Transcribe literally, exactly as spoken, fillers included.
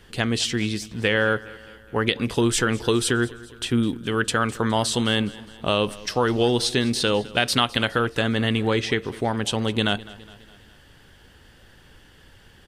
Chemistry's there. We're getting closer and closer to the return for Musselman of Troy Wollaston, so that's not going to hurt them in any way, shape, or form. It's only going to